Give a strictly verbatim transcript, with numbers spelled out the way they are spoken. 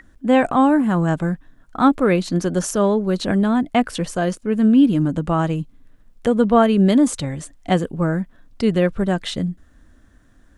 There are, however, operations of the soul which are not exercised through the medium of the body, though the body ministers, as it were, to their production.